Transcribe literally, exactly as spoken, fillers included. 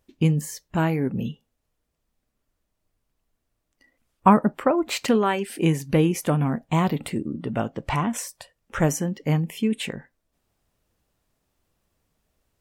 inspire me. Our approach to life is based on our attitude about the past, present, and future.